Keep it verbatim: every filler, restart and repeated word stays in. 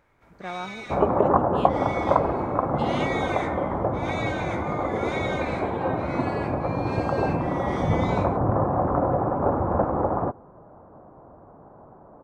un trabajo de emprendimiento y